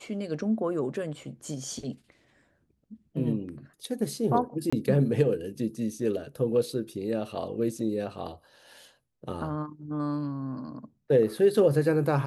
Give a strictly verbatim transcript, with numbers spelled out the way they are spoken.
去那个中国邮政去寄信。嗯，嗯，这个信我包括估计应该没有人去寄信了，通过视频也好，微信也好，啊，嗯。对，所以说我在加拿大